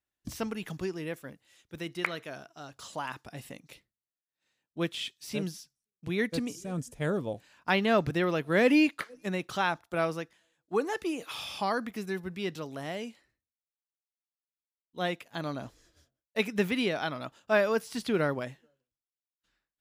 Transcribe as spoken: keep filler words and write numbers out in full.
somebody completely different, but they did like a, a clap, I think, which seems That's, weird to me. Sounds terrible. I know, but they were like, ready? And they clapped, but I was like, wouldn't that be hard because there would be a delay? Like, I don't know. Like the video, I don't know. All right, let's just do it our way.